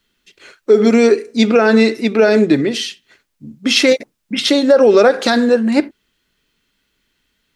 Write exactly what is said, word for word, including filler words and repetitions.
Öbürü İbrani İbrahim demiş. Bir şey bir şeyler olarak kendilerini hep